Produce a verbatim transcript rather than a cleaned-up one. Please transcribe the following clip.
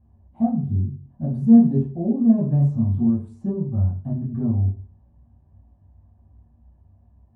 Helgi observed that all their vessels were of silver and gold.